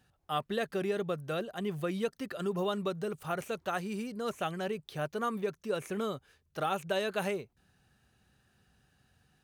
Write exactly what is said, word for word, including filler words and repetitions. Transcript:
आपल्या करिअरबद्दल आणि वैयक्तिक अनुभवांबद्दल फारसं काहीही न सांगणारी ख्यातनाम व्यक्ती असणं त्रासदायक आहे.